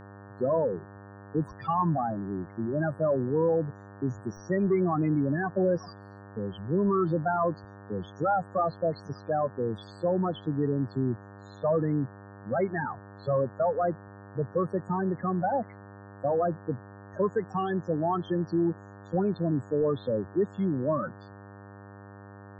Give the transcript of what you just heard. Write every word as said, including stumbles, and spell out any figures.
go. It's Combine Week. The N F L world is descending on Indianapolis. There's rumors about, there's draft prospects to scout. There's so much to get into starting right now. So it felt like the perfect time to come back. Felt like the perfect time to launch into twenty twenty-four. So if you weren't